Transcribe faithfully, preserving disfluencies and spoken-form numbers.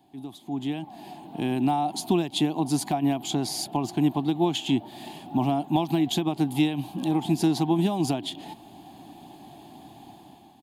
Do Współdzie na stulecie odzyskania przez Polskę niepodległości. Można, można i trzeba te dwie rocznice ze sobą wiązać.